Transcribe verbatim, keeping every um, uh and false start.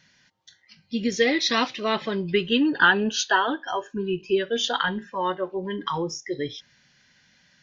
Die Gesellschaft war von Beginn an stark auf militärische Anforderungen ausgerichtet.